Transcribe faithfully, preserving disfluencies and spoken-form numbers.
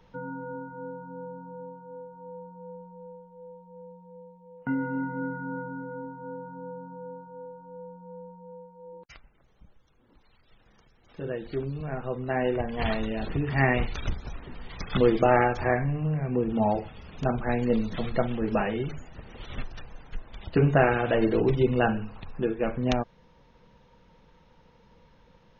Thưa đại chúng, hôm nay là ngày thứ hai, mười ba tháng mười một năm hai nghìn không trăm mười bảy. Chúng ta đầy đủ duyên lành được gặp nhau.